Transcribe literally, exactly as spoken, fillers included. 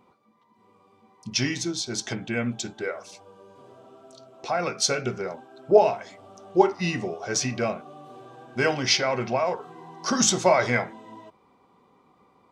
Jesus is condemned to death. Pilate said to them, "Why? What evil has he done?" They only shouted louder, "Crucify him!"